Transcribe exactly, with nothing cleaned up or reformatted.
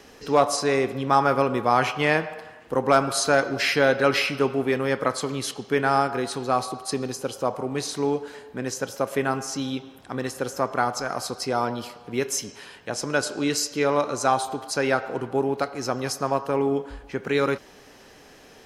Situaci vnímáme velmi vážně. Problému se už delší dobu věnuje pracovní skupina, kde jsou zástupci Ministerstva průmyslu, Ministerstva financí a Ministerstva práce a sociálních věcí. Já jsem dnes ujistil zástupce jak odborů, tak i zaměstnavatelů, že prioritou